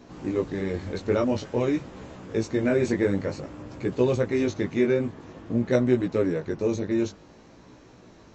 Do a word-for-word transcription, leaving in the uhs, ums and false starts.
Y lo que esperamos hoy es que nadie se quede en casa, que todos aquellos que quieren un cambio en Vitoria, que todos aquellos